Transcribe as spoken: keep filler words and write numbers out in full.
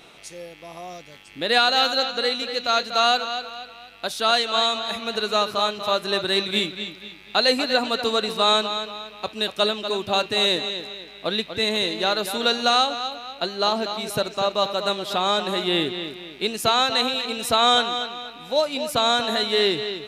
मेरे आला हज़रत बरेली के ताजदार अशाह इमाम अहमद रजा खान फाजिल बरेलवी अलैहि रहमत व रिज़वान अपने कलम को उठाते हैं और लिखते हैं, या रसूल अल्लाह, अल्लाह की सरताबा कदम शान है ये, इंसान नहीं इंसान वो इंसान है ये,